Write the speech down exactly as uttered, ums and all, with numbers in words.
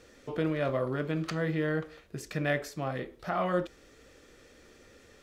Open, we have our ribbon right here. This connects my power.